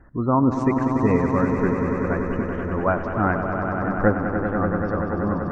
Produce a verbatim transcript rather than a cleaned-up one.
It was on the sixth day of our imprisonment that I peeped for the last time, and presently found myself alone.